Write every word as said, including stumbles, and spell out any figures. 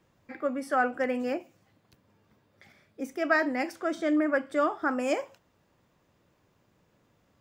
को भी सॉल्व करेंगे। इसके बाद नेक्स्ट क्वेश्चन में बच्चों हमें